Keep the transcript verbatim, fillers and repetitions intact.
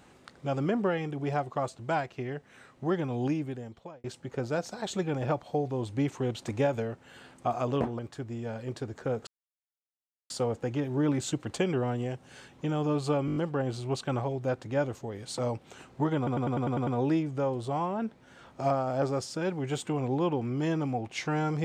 Now the membrane that we have across the back here, we're going to leave it in place because that's actually going to help hold those beef ribs together uh, a little into the uh, into the cook. So if they get really super tender on you, you know, those uh, membranes is what's going to hold that together for you. So we're going to leave those on. Uh, as I said, we're just doing a little minimal trim here.